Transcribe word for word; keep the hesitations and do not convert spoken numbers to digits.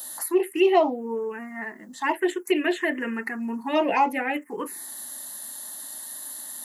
محصور فيها. ومش عارفة شُفتِ المشهد لمّا كان منهار وقعد يعيط في أوضته؟